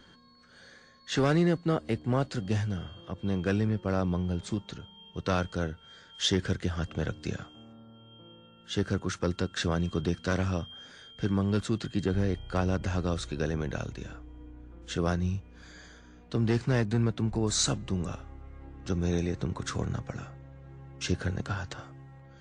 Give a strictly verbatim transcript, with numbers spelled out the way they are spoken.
शिवानी ने अपना एकमात्र गहना, अपने गले में पड़ा मंगलसूत्र उतारकर शेखर के हाथ में रख दिया। शेखर कुछ पल तक शिवानी को देखता रहा, फिर मंगलसूत्र की जगह एक काला धागा उसके गले में डाल दिया। शिवानी, तुम देखना, एक दिन मैं तुमको वो सब दूंगा जो मेरे लिए तुमको छोड़ना पड़ा, शेखर ने कहा था।